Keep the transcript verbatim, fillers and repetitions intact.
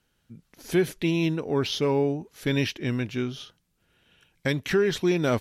fifteen or so finished images, and curiously enough,